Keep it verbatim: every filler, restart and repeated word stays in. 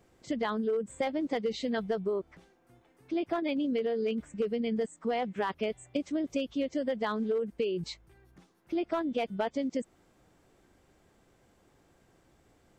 To download seventh edition of the book, click on any mirror links given in the square brackets. It will take you to the download page. Click on Get button to